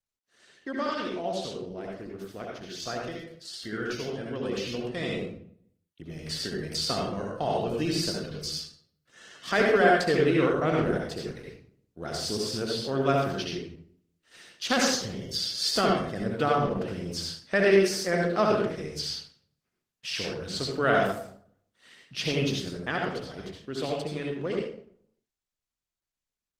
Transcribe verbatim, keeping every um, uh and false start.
Your body also will likely reflect your psychic, spiritual, and relational pain. You may experience some or all of these symptoms: hyperactivity or underactivity, restlessness or lethargy, chest pains, stomach and abdominal pains, headaches and other pains, shortness of breath, changes in appetite resulting in weight,